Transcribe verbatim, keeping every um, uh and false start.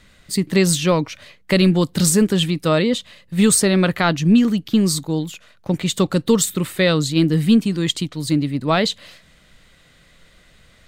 e treze jogos, carimbou trezentas vitórias, viu serem marcados mil e quinze golos, conquistou catorze troféus e ainda vinte e dois títulos individuais.